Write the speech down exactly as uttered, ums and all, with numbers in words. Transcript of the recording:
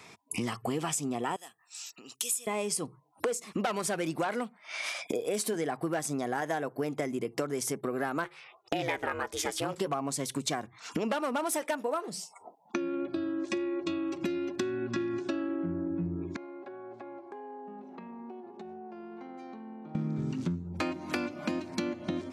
La cueva señalada. ¿Qué será eso? Pues vamos a averiguarlo. Esto de la cueva señalada lo cuenta el director de este programa en la dramatización que vamos a escuchar. Vamos, vamos al campo, vamos.